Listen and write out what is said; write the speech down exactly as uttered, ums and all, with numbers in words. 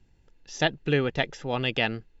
Set blue at x one again.